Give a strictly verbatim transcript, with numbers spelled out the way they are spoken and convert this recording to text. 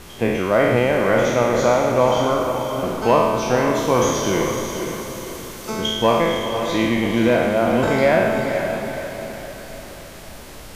Take your right hand, rest it on the side of the dulcimer, and pluck the string as close to it. Just pluck it. See if you can do that without looking at it.